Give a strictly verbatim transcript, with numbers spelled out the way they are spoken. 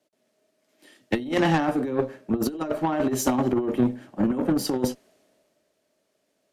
A year and a half ago, Mozilla quietly started working on an open source